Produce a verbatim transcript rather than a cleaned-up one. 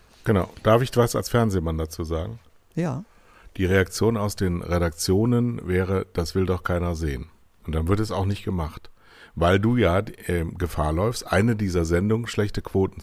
Genau. Darf ich was als Fernsehmann dazu sagen? Ja. Die Reaktion aus den Redaktionen wäre, das will doch keiner sehen. Und dann wird es auch nicht gemacht. Weil du ja äh, Gefahr läufst, eine dieser Sendungen schlechte Quoten